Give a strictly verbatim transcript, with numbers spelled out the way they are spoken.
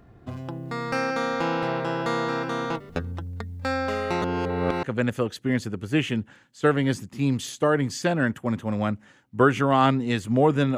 Of N F L experience at the position, serving as the team's starting center in twenty twenty-one. Bergeron is more than